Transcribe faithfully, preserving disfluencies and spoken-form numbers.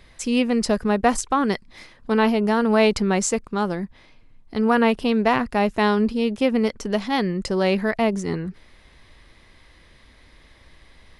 He even took my best bonnet when I had gone away to my sick mother, and when I came back I found he had given it to the hen to lay her eggs in.